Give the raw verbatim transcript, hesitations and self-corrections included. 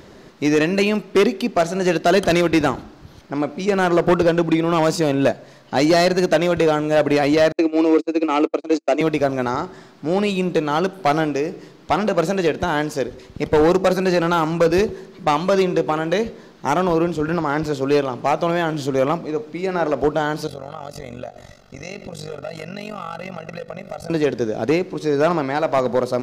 இது ரெண்டையும் பெருக்கி பர்சன்டேஜ் எடுத்தாலே தனி வட்டி தான். நம்ம பிஎன்ஆரில் போட்டு கண்டுபிடிக்கணும்னு அவசியம் இல்லை. ஐயாயிரத்துக்கு தனி வட்டி காணுங்க, அப்படி ஐயாயிரத்துக்கு மூணு வருஷத்துக்கு நாலு பர்சன்டேஜ் தனி வட்டி காணுங்கன்னா மூணு இன்ட்டு நாலு பன்னெண்டு, பன்னெண்டு பர்சன்டேஜ் எடுத்தால் ஆன்சர். இப்போ ஒரு பர்சன்டேஜ் என்னென்னா ஐம்பது, இப்போ ஐம்பது இன்ட்டு பன்னெண்டு அறநூறுன்னு சொல்லிட்டு நம்ம ஆன்சர் சொல்லிடலாம். பார்த்தோன்னே ஆன்சர் சொல்லிடலாம். இதை பிஎன்ஆரில் போட்டு ஆன்சர் சொல்லணும்னு அவசியம் இல்லை. இதே ப்ரொசீஜர் தான் என்னையும் ஆரையும் மல்டிப்ளை பண்ணி பர்சன்டேஜ் எடுத்தது. அதே ப்ரொசீஜர் தான் நம்ம மேலே பார்க்க போகிற சம்.